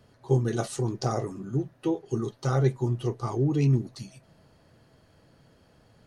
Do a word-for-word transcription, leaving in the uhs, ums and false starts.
come l'affrontare un lutto o lottare contro paure inutili.